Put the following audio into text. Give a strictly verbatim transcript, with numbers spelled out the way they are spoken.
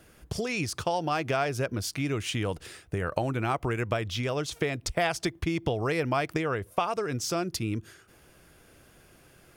please call my guys at Mosquito Shield. They are owned and operated by GLers, fantastic people. Ray and Mike, they are a father and son team